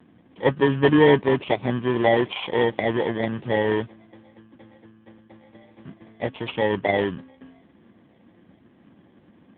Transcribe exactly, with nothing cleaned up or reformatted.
If this video gets one hundred likes, or if I get a one K episode by